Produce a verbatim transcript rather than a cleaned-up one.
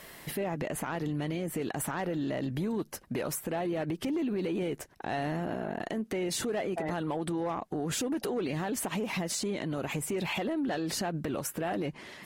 ارتفاع بأسعار المنازل، أسعار البيوت بأستراليا بكل الولايات. آه، أنت شو رأيك بهالموضوع وشو بتقولي؟ هل صحيح هالشيء أنه رح يصير حلم للشاب الأسترالي